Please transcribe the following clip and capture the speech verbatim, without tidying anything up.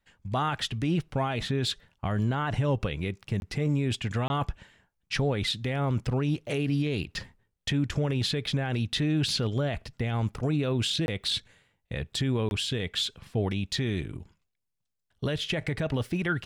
Boxed beef prices are not helping. It continues to drop. Choice down three eighty-eight, two twenty-six ninety-two. Select down three oh six at two oh six forty-two. Let's check a couple of feeder